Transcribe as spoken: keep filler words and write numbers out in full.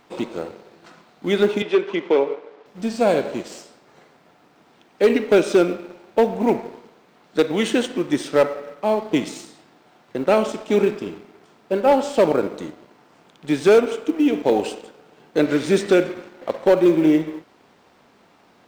Speaker, we the Fijian people desire peace. Any person or group that wishes to disrupt our peace and our security and our sovereignty deserves to be opposed and resisted accordingly